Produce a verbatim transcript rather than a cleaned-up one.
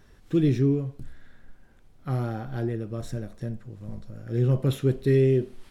tous les jours à aller là-bas à Saint-Lartaine pour vendre. Alors, ils n'ont pas souhaité